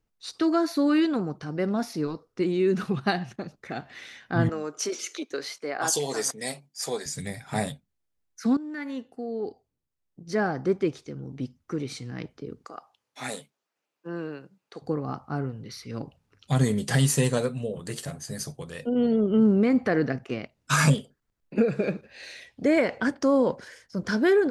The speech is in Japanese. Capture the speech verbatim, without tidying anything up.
人がそういうのも食べますよっていうのは、なんか、あうん。の、知識としてあ、そうであったの。すね。そうですね。はい。そんなにこう、じゃあ出てきてもびっくりしないっていうか、はい。うん、ところはあるんですよ。ある意味体制がもうできたんですね、そこで。うんうん、メンタルだけ。はい。で、あと、その食べる